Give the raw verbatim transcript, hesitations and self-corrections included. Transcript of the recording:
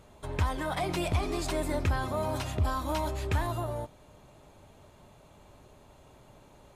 Allô L B N et je deviens paro, paro, paro.